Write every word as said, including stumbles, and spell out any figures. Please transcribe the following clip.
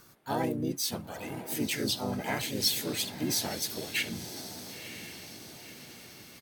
I Meet Somebody features on Ash's first B-Sides collection.